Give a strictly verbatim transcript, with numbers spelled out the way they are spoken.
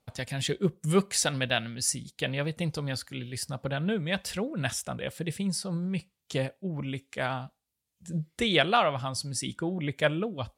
att jag kanske är uppvuxen med den musiken. Jag vet inte om jag skulle lyssna på den nu, men jag tror nästan det. För det finns så mycket olika delar av hans musik och olika låtar